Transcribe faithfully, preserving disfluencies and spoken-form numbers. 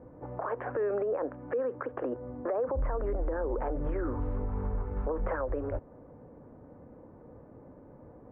Quite firmly and very quickly, they will tell you no, and you will tell them